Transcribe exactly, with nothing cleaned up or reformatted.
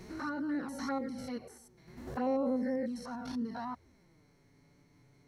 Problem is hard to fix. Oh, who are you talking about?